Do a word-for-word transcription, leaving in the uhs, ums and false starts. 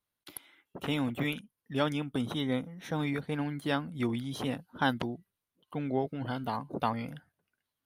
田永军，辽宁本溪人，生于黑龙江友谊县，汉族，中国共产党党员。